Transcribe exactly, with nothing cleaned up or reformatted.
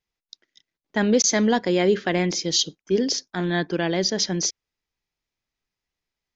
També sembla que hi ha diferències subtils en la naturalesa sensible.